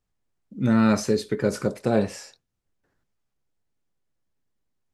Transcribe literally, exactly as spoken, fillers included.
Ah, Sete Pecados Capitais.